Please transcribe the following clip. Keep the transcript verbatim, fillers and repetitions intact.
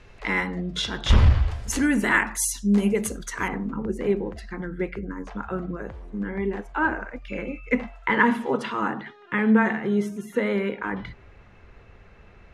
And cha cha. Through that negative time, I was able to kind of recognize my own worth, and I realized, oh, okay. And I fought hard. I remember I used to say I'd